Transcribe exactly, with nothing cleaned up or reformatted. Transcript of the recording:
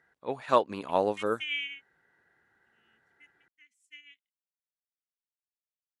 Oh, help me, Oliver.